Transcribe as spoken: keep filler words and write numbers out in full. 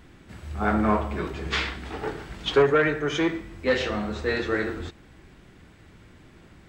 I'm not guilty. State ready to proceed? Yes, Your Honor. The state is ready to proceed.